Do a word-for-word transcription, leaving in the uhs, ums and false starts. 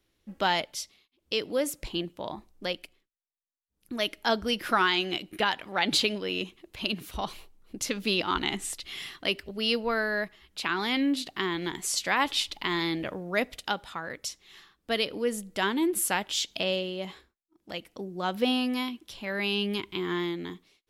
but it was painful, like like ugly crying, gut-wrenchingly painful, to be honest. Like, we were challenged and stretched and ripped apart, but it was done in such a like loving, caring, and